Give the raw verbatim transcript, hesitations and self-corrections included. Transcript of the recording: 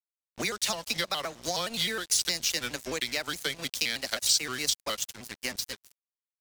We are talking about a one-year extension and avoiding everything we can to have serious questions against it.